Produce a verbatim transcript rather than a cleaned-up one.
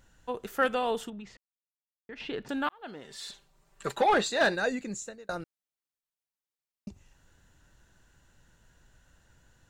For those who be saying your shit's anonymous. Of course, yeah. Now you can send it on.